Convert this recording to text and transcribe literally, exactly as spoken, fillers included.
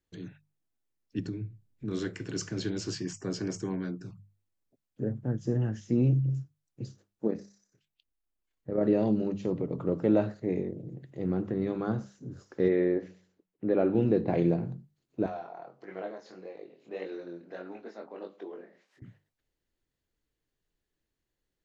Sí. ¿Y tú? No sé qué tres canciones así estás en este momento. Tres canciones así, es- pues he variado mucho, pero creo que las que he mantenido más es que es del álbum de Tyla, la primera canción de, del, del álbum que sacó en octubre.